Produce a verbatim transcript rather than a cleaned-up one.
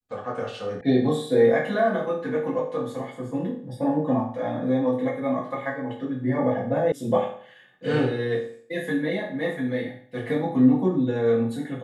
اقتراحاتي على الشباب. اوكي بص، اكله انا كنت باكل اكتر بصراحه في الفندق، بس انا ممكن أعت... أنا زي ما قلت لك كده، انا اكتر حاجه برتبط بيها وبحبها هي البحر. امم. آه، مية في المية مية في المية تركبوا كلكم الموتوسيكل